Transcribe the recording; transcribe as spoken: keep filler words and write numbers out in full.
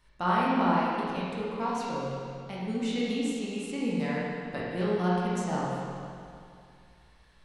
By and by he came to a crossroad, and whom should he see sitting there but Bill Luck himself.